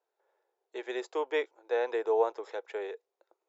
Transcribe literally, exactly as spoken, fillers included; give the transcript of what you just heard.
if it is too big then they don't want to capture it